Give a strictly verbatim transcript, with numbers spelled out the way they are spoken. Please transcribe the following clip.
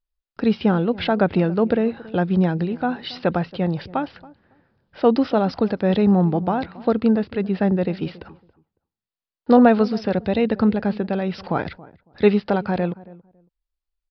Cristian Lupșa, Gabriel Dobre, Lavinia Glica și Sebastian Ispas s-au dus să-l asculte pe Raymond Bobar vorbind despre design de revistă. Nu-l mai văzuseră pe Ray de când plecase de la Esquire, revistă la care